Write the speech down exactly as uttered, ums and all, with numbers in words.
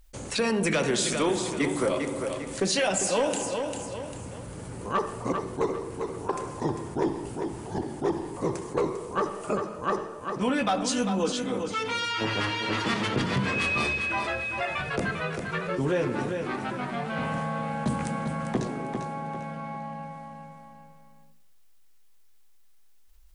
트렌드가 될 수도 있고요. 그치 않소? 노래 맞지 그거 지금? 노래 노래.